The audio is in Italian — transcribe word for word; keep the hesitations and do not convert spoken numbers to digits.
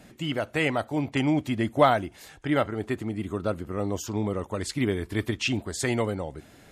Tema contenuti dei quali prima permettetemi di ricordarvi però il nostro numero al quale scrivere tre tre cinque sei nove nove